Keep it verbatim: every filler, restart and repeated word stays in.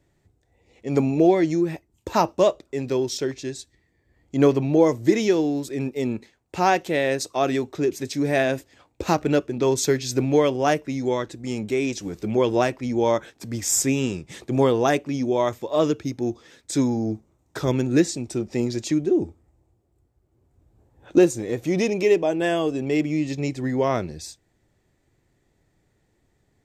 And the more you pop up in those searches, you know, the more videos and, and podcast audio clips that you have popping up in those searches, the more likely you are to be engaged with, the more likely you are to be seen, the more likely you are for other people to come and listen to the things that you do. Listen, if you didn't get it by now, then maybe you just need to rewind this.